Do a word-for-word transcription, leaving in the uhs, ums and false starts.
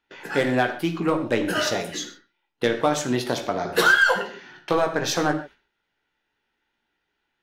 en el artículo veintiséis, del cual son estas palabras: toda persona